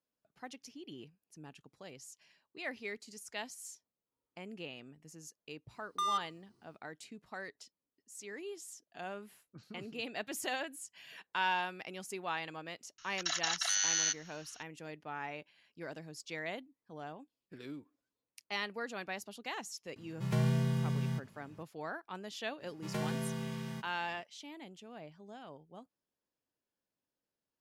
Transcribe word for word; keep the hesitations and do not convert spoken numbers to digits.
Project Tahiti. It's a magical place. We are here to discuss Endgame. This is a part one of our two-part series of Endgame episodes. Um, and you'll see why in a moment. I am Jess. I'm one of your hosts. I'm joined by your other host, Jared. Hello. Hello. And we're joined by a special guest that you have probably heard from before on the show, at least once. Uh, Shannon Joy. Hello. Well.